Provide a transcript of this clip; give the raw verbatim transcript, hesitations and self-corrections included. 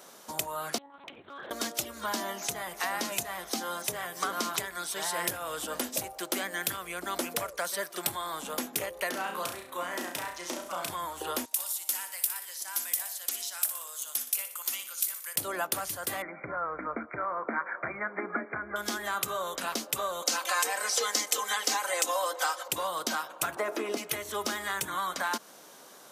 El sexo, Ay, sexo, sexo. Mami, ya no soy celoso. Si tú tienes novio, no me importa ser tu mozo. Que te lo hago rico en la calle, soy famoso. Cosita, dejarle saber a ese bisagoso que conmigo siempre tú la pasas delicioso. Choca, bailando y besándonos la boca, boca. K R suena y tu nalga rebota, bota. Par de fili te suben la nota.